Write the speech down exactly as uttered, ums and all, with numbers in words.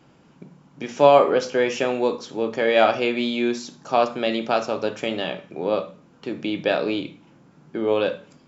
before restoration works were carried out heavy use caused many parts of the train network to be badly eroded